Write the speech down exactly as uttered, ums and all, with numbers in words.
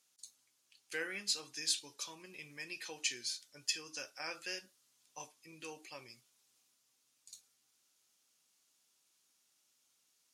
Variants of this were common in many cultures until the advent of indoor plumbing.